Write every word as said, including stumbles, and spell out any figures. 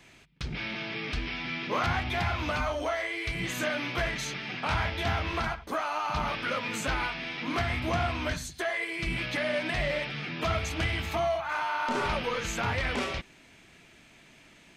I got my ways and bitch, I got my problems. I make one mistake and it bugs me for hours. I am